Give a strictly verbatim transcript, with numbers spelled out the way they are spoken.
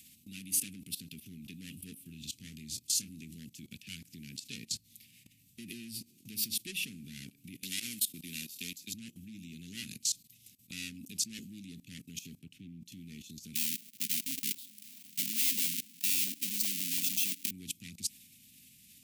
ninety-seven percent of whom did not vote for religious parties, suddenly want to attack the United States. It is the suspicion that the alliance with the United States is not really an alliance. Um, it's not really a partnership between two nations that are, that are equals. But rather, um, it is a relationship in which Pakistan